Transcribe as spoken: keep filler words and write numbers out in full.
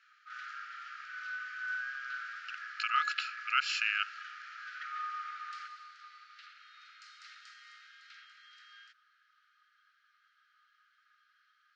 Тракт, Россия.